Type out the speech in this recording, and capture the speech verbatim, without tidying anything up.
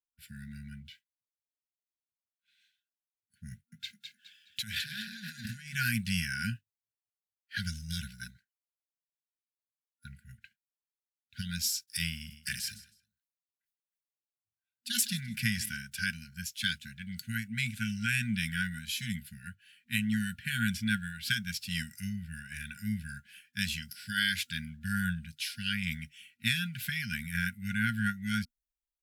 for a moment. To have a great idea, have a lot of them. Unquote. Thomas A. Edison. Just in case the title of this chapter didn't quite make the landing I was shooting for, and your parents never said this to you over and over as you crashed and burned trying and failing at whatever it was